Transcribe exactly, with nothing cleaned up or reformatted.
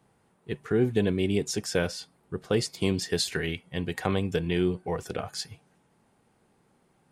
It proved an immediate success, replaced Hume's history, and becoming the new orthodoxy.